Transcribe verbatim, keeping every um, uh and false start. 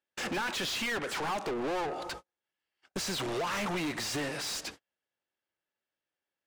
Not just here, but throughout the world. This is why we exist.